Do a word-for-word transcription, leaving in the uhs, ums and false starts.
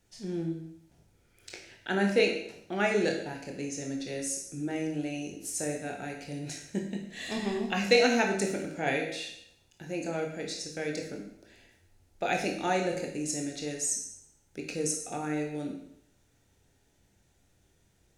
Mm. And I think I look back at these images mainly so that I can... mm-hmm. I think I have a different approach. I think our approaches are very different. But I think I look at these images because I want